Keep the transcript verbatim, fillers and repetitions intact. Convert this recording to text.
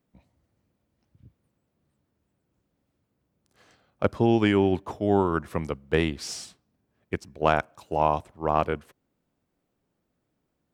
I pull the old cord from the base, its black cloth rotted